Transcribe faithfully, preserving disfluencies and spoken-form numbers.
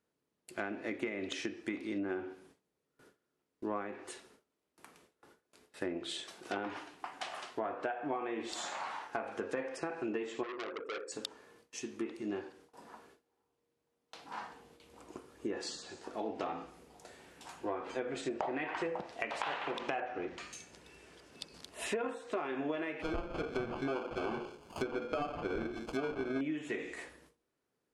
and again should be in a right things. Um, right, that one is have the vector, and this one have the vector should be in a yes, all done. Right, everything connected except for battery. First time when I connected the motor to the battery for the music.